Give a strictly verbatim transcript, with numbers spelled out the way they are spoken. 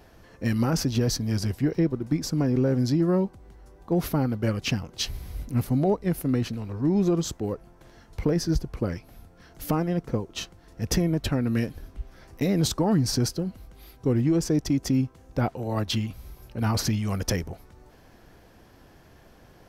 And my suggestion is, if you're able to beat somebody eleven zero, go find a better challenge. And for more information on the rules of the sport, places to play, finding a coach, attending the tournament, and the scoring system, go to U S A T T dot org, and I'll see you on the table.